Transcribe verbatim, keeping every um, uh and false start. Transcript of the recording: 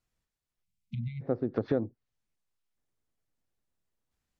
esta situación.